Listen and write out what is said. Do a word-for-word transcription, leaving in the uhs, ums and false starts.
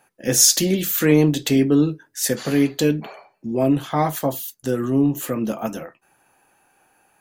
A steel-framed table separated one half of the room from the other.